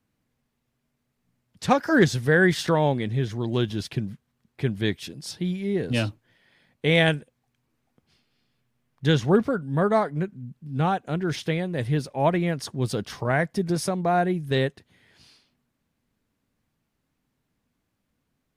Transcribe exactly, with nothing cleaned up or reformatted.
Tucker is very strong in his religious con- convictions. He is. Yeah. And does Rupert Murdoch n- not understand that his audience was attracted to somebody that